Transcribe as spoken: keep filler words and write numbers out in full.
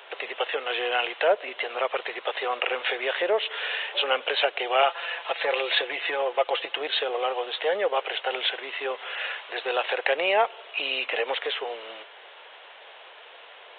Participación la Generalitat y tendrá participación Renfe Viajeros. Es una empresa que va a hacer el servicio, va a constituirse a lo largo de este año, va a prestar el servicio desde la cercanía y creemos que es un